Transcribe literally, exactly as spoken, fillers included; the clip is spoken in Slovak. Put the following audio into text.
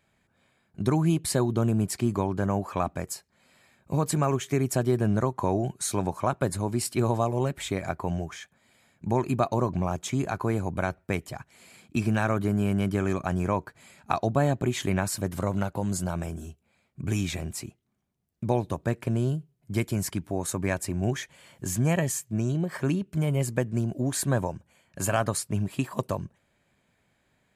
Druhý pseudonymický Goldenov chlapec. Hoci mal už štyridsaťjeden rokov, slovo chlapec ho vystihovalo lepšie ako muž. Bol iba o rok mladší ako jeho brat Peťa. Ich narodenie nedelil ani rok a obaja prišli na svet v rovnakom znamení. Blíženci. Bol to pekný, detinsky pôsobiaci muž s nerestným, chlípne nezbedným úsmevom, s radostným chichotom.